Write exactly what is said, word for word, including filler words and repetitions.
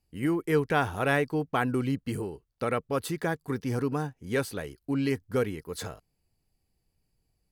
यो एउटा हराएको पाण्डुलिपि हो तर पछिका कृतिहरूमा यसलाई उल्लेख गरिएको छ।